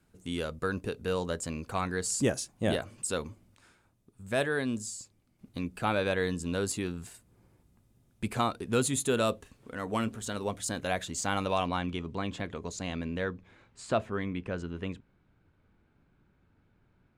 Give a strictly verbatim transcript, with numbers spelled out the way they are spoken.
The uh, burn pit bill that's in Congress. Yes. Yeah. Yeah. So veterans and combat veterans and those who have become those who stood up and are one percent of the one percent that actually signed on the bottom line and gave a blank check to Uncle Sam, and they're suffering because of the things